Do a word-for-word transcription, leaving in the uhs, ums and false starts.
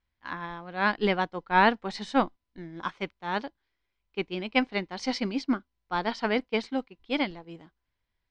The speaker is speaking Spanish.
Ahora le va a tocar, pues eso, mm, aceptar que tiene que enfrentarse a sí misma para saber qué es lo que quiere en la vida.